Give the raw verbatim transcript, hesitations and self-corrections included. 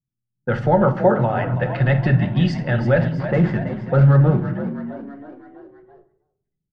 The former port line that connected the east and west stations was removed.